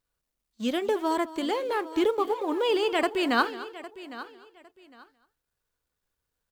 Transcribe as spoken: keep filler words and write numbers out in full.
இரண்டு வாரத்துல நான் திரும்பவும் உண்மையிலேயே நடப்பேனா?